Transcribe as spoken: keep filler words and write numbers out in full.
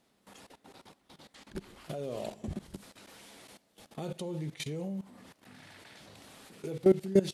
Alors, introduction. La population